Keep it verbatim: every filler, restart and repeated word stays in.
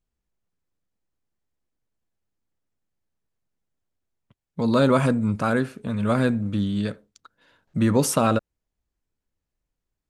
والله الواحد انت عارف يعني الواحد بي بيبص على